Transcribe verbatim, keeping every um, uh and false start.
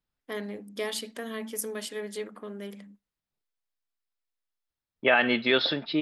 Yani gerçekten herkesin başarabileceği bir konu değil. Yani diyorsun ki